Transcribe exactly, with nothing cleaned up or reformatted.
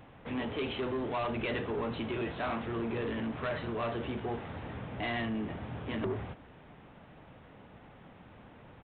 And it takes you a little while to get it, but once you do, it sounds really good and impresses lots of people. And, you know,